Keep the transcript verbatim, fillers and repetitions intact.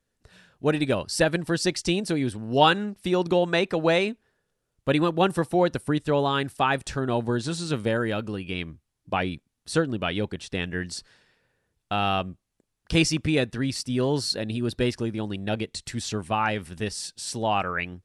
What did he go? seven for sixteen, so he was one field goal make away. But he went one for four at the free throw line, five turnovers. This was a very ugly game, by certainly by Jokic standards. Um, K C P had three steals, and he was basically the only Nugget to survive this slaughtering.